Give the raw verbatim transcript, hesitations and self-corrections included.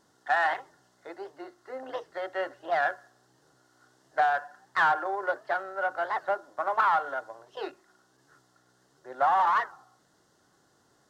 And it is distinctly stated here that Alula Chandra Kalasad Banamala Bangsi, the Lord